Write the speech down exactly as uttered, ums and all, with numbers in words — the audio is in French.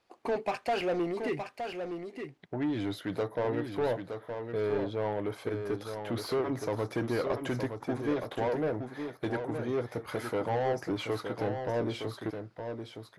qu'on partage la même idée. partage la même idée. Oui, je suis d'accord avec oui, toi. Je suis d'accord avec et toi. Genre, le fait d'être tout seul, ça va t'aider à te découvrir toi-même. Et découvrir tes préférences, les choses que t'aimes pas, les choses que t'aimes pas, les choses que